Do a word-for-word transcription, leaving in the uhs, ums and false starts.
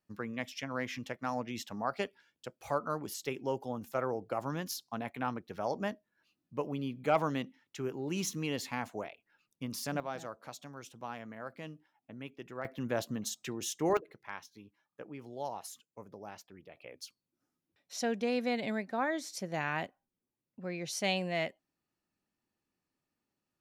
bring next generation technologies to market, to partner with state, local, and federal governments on economic development. But we need government to at least meet us halfway, incentivize okay. our customers to buy American, and make the direct investments to restore the capacity that we've lost over the last three decades. So, David, in regards to that, where you're saying that